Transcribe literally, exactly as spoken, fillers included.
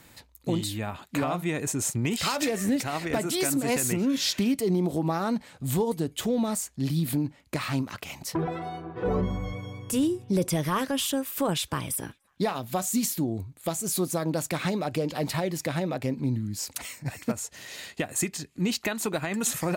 Und ja, Kaviar ja. ist es nicht. Kaviar ist es nicht. Kaviar Bei ist diesem es Essen nicht. steht in dem Roman, wurde Thomas Lieven Geheimagent. Die literarische Vorspeise. Ja, was siehst du? Was ist sozusagen das Geheimagent, ein Teil des Geheimagent-Menüs? Etwas, ja, es sieht nicht ganz so geheimnisvoll